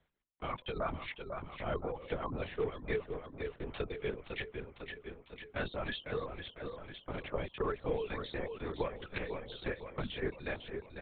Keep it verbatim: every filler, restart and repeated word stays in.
After laugh, after laugh, I walk down the shore and give, give into the village, village, village. As I stroll, I try to recall exactly what came, but you left it.